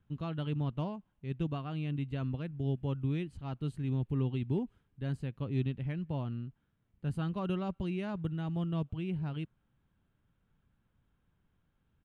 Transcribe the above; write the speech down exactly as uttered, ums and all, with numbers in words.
Jengkal dari Moto, yaitu barang yang dijamret berupa duit seratus lima puluh ribu dan sekor unit handphone. Tersangka adalah pria bernama Nopri Hari